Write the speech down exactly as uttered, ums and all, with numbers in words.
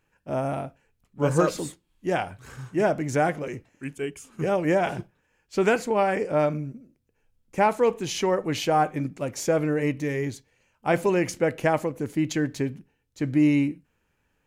Uh, rehearsal. Yeah. Yeah, exactly. Retakes. Yeah, yeah. So that's why um, Calf Rope the Short was shot in like seven or eight days. I fully expect Calf Rope the Feature to to be